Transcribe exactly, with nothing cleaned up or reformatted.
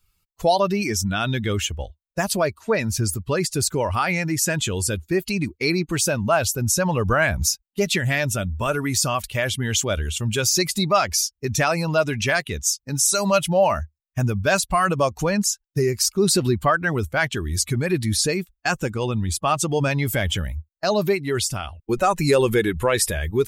Quality is non-negotiable. That's why Quince is the place to score high-end essentials at fifty to eighty percent less than similar brands. Get your hands on buttery soft cashmere sweaters from just sixty bucks, Italian leather jackets, and so much more. And the best part about Quince, they exclusively partner with factories committed to safe, ethical, and responsible manufacturing. Elevate your style without the elevated price tag with